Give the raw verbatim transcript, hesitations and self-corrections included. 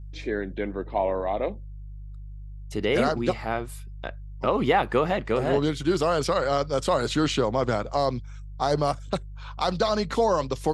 here in Denver, Colorado. Today we have. Uh, oh yeah, go ahead. Go ahead. We'll introduce. All right, sorry. Uh, that's sorry. It's your show. My bad. Um, I'm uh, I'm Donnie Corum, the